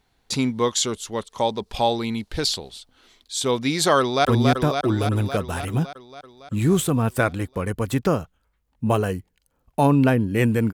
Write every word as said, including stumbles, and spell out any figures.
books are what's called the Pauline epistles. So these are letter letter उल्लङ्घनका बारेमा यो समाचार लेख पढेपछि त मलाई अनलाइन लेनदेन